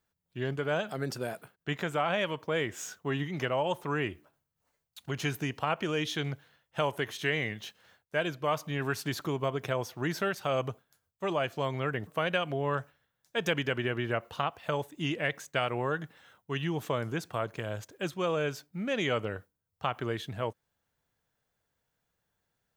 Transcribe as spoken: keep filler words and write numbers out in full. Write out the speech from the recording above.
You into that? I'm into that. Because I have a place where you can get all three, which is the Population Health Exchange. That is Boston University School of Public Health's resource hub for lifelong learning. Find out more at w w w dot pop health e x dot org, where you will find this podcast as well as many other population health